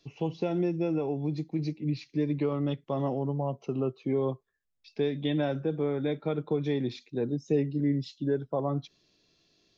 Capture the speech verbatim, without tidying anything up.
Bu sosyal medyada o vıcık vıcık ilişkileri görmek bana onu hatırlatıyor. İşte genelde böyle karı koca ilişkileri, sevgili ilişkileri falan